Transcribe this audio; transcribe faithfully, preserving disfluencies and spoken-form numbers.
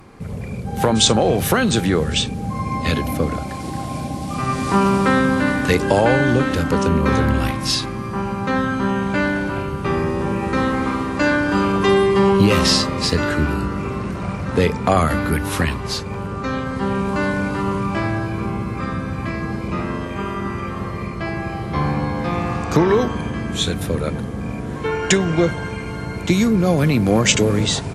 From some old friends of yours, added Phoduck. They all looked up at the northern lights. Yes, said Kulu. They are good friends. Kulu, said Phoduck, do, uh, do you know any more stories?